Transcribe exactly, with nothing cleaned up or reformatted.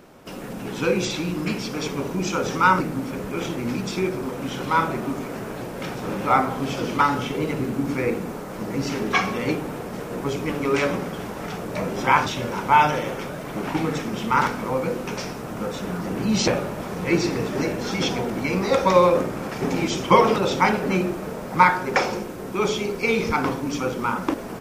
So you see, mitzvahs mechusas man gufe. Those are the mitzvahs mechusas man gufe. So da mechusas man sheine gufe von deze day. Was mir gelernt. Sagt sie aber, wir kommen zum Smaak, Robert. Das ist der Lisa. Deze is niet zich geblieben. Die is torn, das kann ich nicht. Mag nicht. Das ist eh gaan mechusas man.